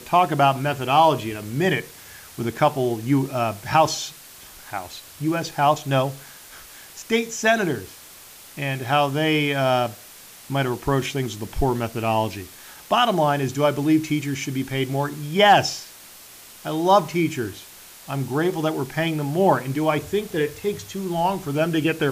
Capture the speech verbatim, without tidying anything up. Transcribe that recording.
talk about methodology in a minute with a couple U, uh, House, House, U S House, no, state senators, and how they uh, might have approached things with a poor methodology. Bottom line is, do I believe teachers should be paid more? Yes. I love teachers. I'm grateful that we're paying them more. And do I think that it takes too long for them to get their